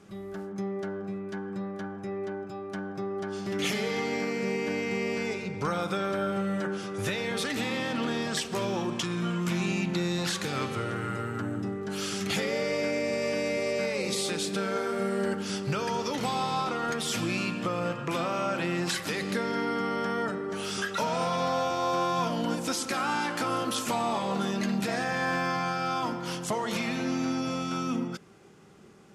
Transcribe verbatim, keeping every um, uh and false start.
Hey, brother, there's an endless road to rediscover. Hey, sister, know the water's sweet, but blood is thicker. Oh, if the sky comes falling down for you.